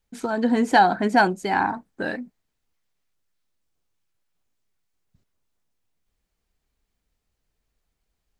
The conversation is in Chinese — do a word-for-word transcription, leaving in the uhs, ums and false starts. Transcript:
所以就很想很想家。对，